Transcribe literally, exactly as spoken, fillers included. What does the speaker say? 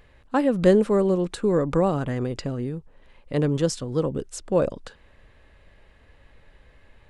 I have been for a little tour abroad, I may tell you, and am just a little bit spoilt.